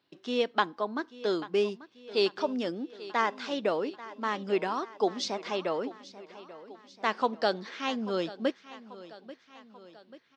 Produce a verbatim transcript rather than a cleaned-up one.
kia bằng con mắt từ bi, thì không những ta thay đổi mà người đó cũng sẽ thay đổi. Ta không cần hai người mới